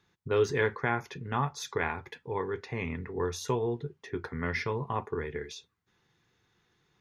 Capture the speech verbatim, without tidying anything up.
Those aircraft not scrapped or retained were sold to commercial operators.